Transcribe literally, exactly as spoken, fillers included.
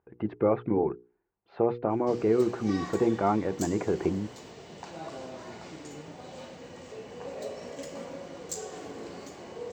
dit spørgsmål, så stammer gaveøkonomien fra den gang, at man ikke havde penge.